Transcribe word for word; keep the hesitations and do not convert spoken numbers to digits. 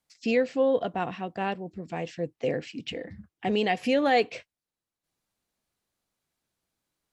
fearful about how God will provide for their future. I mean, I feel like